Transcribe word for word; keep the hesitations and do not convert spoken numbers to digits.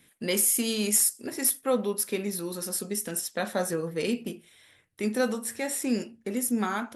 Nesses, nesses produtos que eles usam, essas substâncias para fazer o vape, tem produtos que, assim, eles matam